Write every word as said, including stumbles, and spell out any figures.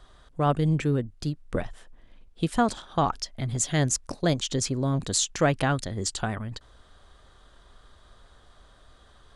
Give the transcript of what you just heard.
Robin drew a deep breath. He felt hot, and his hands clenched as he longed to strike out at his tyrant.